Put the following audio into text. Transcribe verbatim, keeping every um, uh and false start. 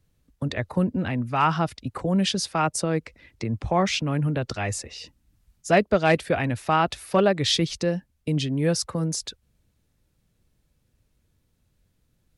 und erkunden ein wahrhaft ikonisches Fahrzeug, den Porsche neunhundertdreißig. Seid bereit für eine Fahrt voller Geschichte, Ingenieurskunst